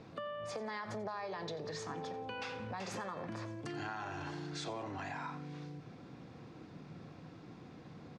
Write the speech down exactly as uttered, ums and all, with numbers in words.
Senin hayatın daha eğlencelidir sanki. Bence sen anlat. Ha, sorma ya.